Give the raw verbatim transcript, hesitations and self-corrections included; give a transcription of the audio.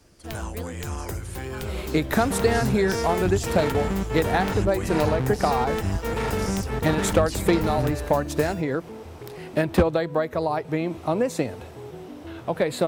It comes down here onto this table, it activates an electric eye, and it starts feeding all these parts down here until they break a light beam on this end. Okay, so